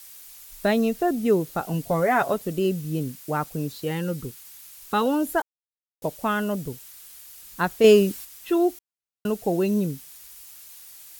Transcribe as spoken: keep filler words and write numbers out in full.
Panyimfa bio fa nkɔre a ɔtɔde ebien wɔ akwanhyia no do. Fa wonsa kɔkwan no do. Afei, twu no kɔ w'enyim.